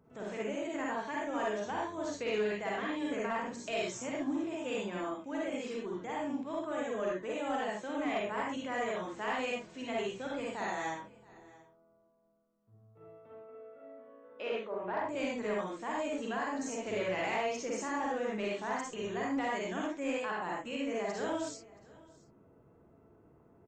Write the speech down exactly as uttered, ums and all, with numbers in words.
Fede trabajando a los bajos, pero el tamaño de Barnes, el ser muy pequeño, puede dificultar un poco el golpeo a la zona hepática de González, finalizó Quezada. El combate entre González y Barnes se celebrará este sábado en Belfast, Irlanda del Norte, a partir de las dos.